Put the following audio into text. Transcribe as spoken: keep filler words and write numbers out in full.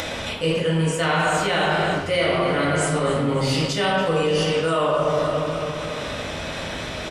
Ekranizacija dela Branislava Nušića koji je živeo